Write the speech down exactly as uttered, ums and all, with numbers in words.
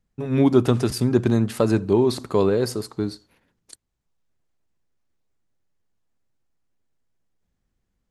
Não muda tanto assim, dependendo de fazer doce, picolé, essas coisas.